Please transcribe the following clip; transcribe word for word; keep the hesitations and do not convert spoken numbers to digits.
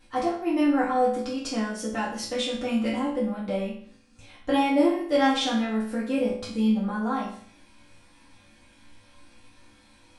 I don't remember all of the details about the special thing that happened one day, but I know that I shall never forget it to the end of my life.